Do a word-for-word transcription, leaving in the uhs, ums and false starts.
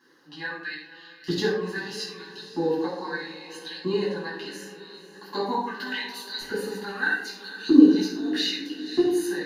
легендой. Причем независимо от того, в какой стране это написано, в какой культуре эта сказка создана, тем не менее есть общие тенденции.